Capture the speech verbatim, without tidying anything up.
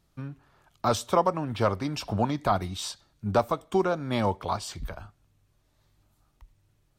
es troben uns jardins comunitaris de factura neoclàssica.